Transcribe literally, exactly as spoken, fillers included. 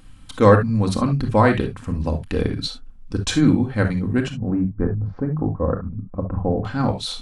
garden was undivided from Lovedays, the two having originally been a single garden of the whole house.